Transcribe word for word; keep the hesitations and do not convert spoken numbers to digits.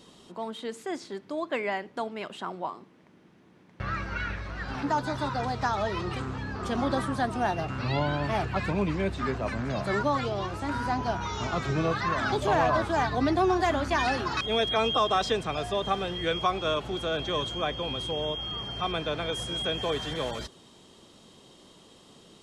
总共是四十多个人都没有伤亡。闻到臭臭的味道而已，就全部都疏散出来了。哦，哎，啊，总共里面有几个小朋友？总共有三十三个。啊，全部都出来，都出来，都出来。我们通通在楼下而已。因为刚到达现场的时候，他们园方的负责人就有出来跟我们说，他们的那个师生都已经有